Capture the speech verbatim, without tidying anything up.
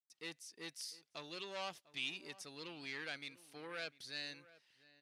It's it's a little offbeat. It's a little weird. I mean, four reps in,